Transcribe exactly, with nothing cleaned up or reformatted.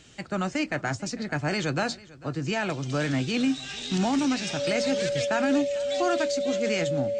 Εκτονωθεί η κατάσταση ξεκαθαρίζοντας ότι διάλογος μπορεί να γίνει μόνο μέσα στα πλαίσια του υφιστάμενου χωροταξικού σχεδιασμού.